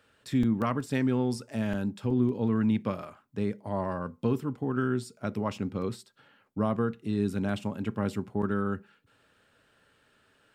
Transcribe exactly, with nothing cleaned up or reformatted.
to Robert Samuels and Tolu Olorunipa. They are both reporters at the Washington Post. Robert is a national enterprise reporter.